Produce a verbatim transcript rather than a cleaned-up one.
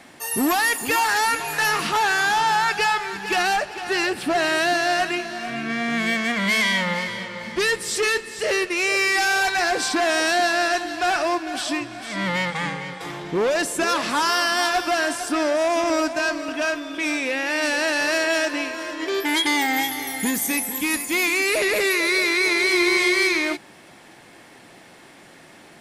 وكأن حاجة مكتفاني بتشدني علشان ما أمشي، وسحابة سودا مغمياني في سكتي.